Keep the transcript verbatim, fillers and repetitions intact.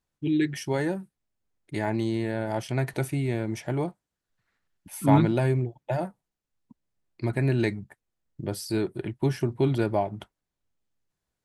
بقول شويه يعني، آه، عشان انا كتافي آه، مش حلوه، فاعمل امم لها يوم لوحدها مكان الليج. بس البوش والبول زي بعض.